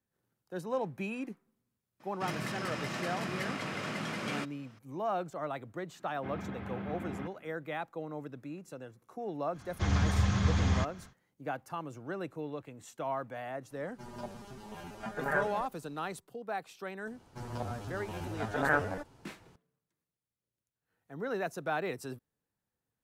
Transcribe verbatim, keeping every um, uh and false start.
There's a little bead going around the center of the shell here. And the lugs are like a bridge-style lug, so they go over. There's a little air gap going over the bead, so there's cool lugs, definitely nice-looking lugs. You got Tama's really cool-looking star badge there. The throw-off is a nice pullback strainer, uh, very easily adjustable. And really, that's about it. It's a